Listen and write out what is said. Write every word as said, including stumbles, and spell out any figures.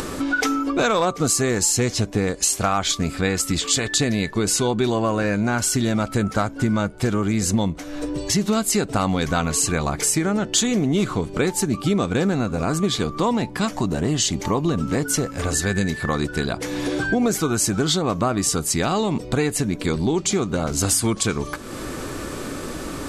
Verovatno se sećate strašnih vesti iz Čečenije koje su obilovale nasiljem, atentatima, terorizmom. Situacija tamo je danas relaksirana, čim njihov predsjednik ima vremena da razmišlja o tome kako da reši problem dece razvedenih roditelja. Umjesto da se država bavi socijalom, predsjednik je odlučio da zasvuče ruk.